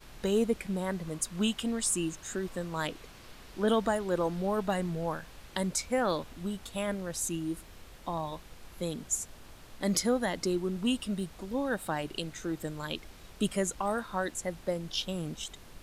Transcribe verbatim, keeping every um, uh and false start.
obey the commandments, we can receive truth and light, little by little, more by more, until we can receive all things. Until that day when we can be glorified in truth and light, because our hearts have been changed